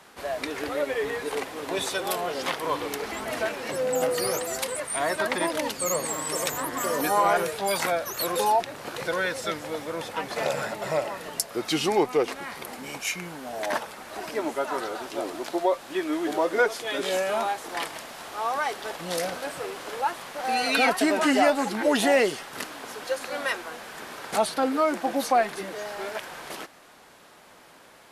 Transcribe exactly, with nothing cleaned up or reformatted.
Мы все думаем, что продано. А это три. Метаморфоза рус... строится в, в русском сознании. Это тяжело тачку. Ничего. Схему, которую ну, помо... длинную выйдет. Помогать? Нет. Картинки едут в музей. Остальное покупайте.